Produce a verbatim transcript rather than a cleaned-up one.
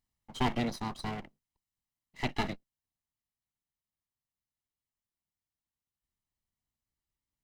شايف ليه بس هو بسبب الحتة دي.